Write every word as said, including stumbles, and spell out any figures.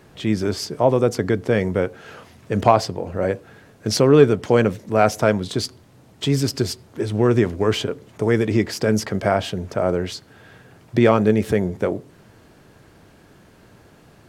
Jesus, although that's a good thing, but impossible, right? And so really the point of last time was just Jesus just is worthy of worship, the way that he extends compassion to others beyond anything that